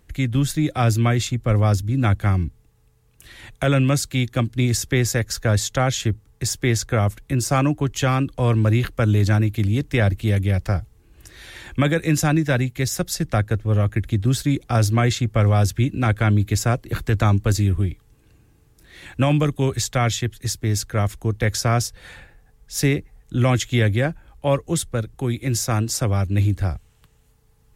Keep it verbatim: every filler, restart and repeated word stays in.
کی دوسری آزمائشی پرواز بھی ناکام ایلن مسک کی کمپنی اسپیس ایکس کا اسٹار شپ اسپیس کرافٹ انسانوں کو چاند اور مریخ پر لے جانے کے لیے تیار کیا گیا تھا مگر انسانی تاریخ کے سب سے طاقتور راکٹ کی دوسری آزمائشی پرواز بھی ناکامی کے ساتھ اختتام پذیر ہوئی نومبر کو اسٹار شپ اسپیس کرافٹ کو ٹیکساس سے لانچ کیا گیا اور اس پر کوئی انسان سوار نہیں تھا